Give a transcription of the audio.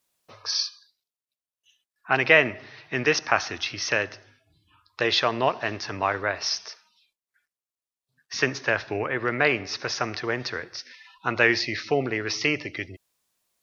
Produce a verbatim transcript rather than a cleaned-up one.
And again, in this passage, he said, "They shall not enter my rest. Since, therefore, it remains for some to enter it, and those who formerly received the good news